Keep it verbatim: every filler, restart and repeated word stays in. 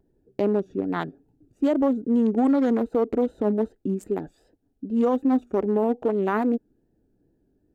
emocional. Siervos, ninguno de nosotros somos islas. Dios nos formó con la